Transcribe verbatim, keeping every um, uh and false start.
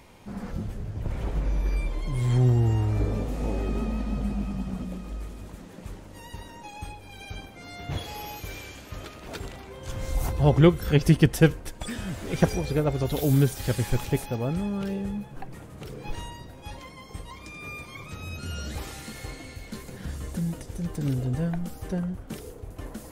Oh, Glück, richtig getippt. Ich hab's auch sogar gesagt, oh Mist, ich hab mich verklickt, aber nein. Dun, dun, dun, dun, dun, dun.